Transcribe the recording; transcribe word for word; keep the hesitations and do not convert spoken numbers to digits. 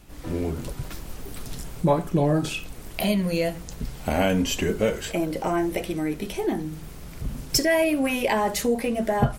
More. Mike Lawrence. Anne Weir. And Stuart Burks. And I'm Vicky Marie Buchanan. Today we are talking about